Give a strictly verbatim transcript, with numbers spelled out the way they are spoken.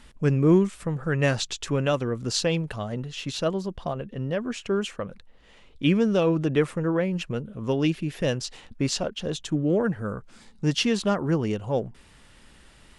When moved from her nest to another of the same kind, she settles upon it and never stirs from it, even though the different arrangement of the leafy fence be such as to warn her that she is not really at home.